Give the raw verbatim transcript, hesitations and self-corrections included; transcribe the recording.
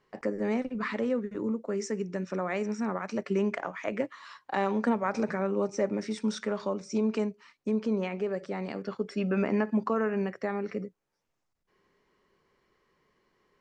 الأكاديمية البحرية وبيقولوا كويسة جدا، فلو عايز مثلا ابعت لك لينك او حاجة آه، ممكن ابعت لك على الواتساب، مفيش مشكلة خالص. يمكن يمكن يعجبك يعني او تاخد فيه بما انك مقرر انك تعمل كده.